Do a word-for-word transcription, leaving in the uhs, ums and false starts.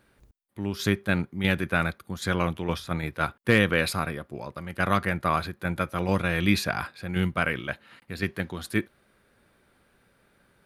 Plus sitten mietitään, että kun siellä on tulossa niitä T V-sarjapuolta, mikä rakentaa sitten tätä lorea lisää sen ympärille. Ja sitten kun sti-